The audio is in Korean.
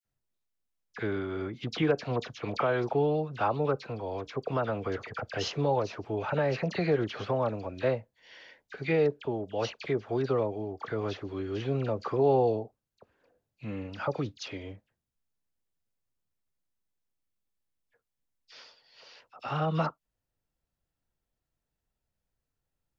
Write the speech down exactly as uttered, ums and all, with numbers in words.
그 이끼 같은 것도 좀 깔고 나무 같은 거 조그만한 거 이렇게 갖다 심어가지고 하나의 생태계를 조성하는 건데 그게 또 멋있게 보이더라고. 그래가지고 요즘 나 그거 음, 하고 있지. 아, 막